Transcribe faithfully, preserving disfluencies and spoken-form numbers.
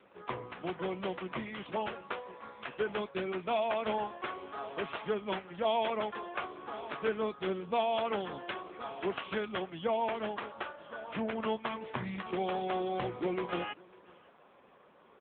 مگلم میخوام دل و دلدارم خوشگلم یارم دل و دلدارم خوشگلم یارم جونم من فی تو گلم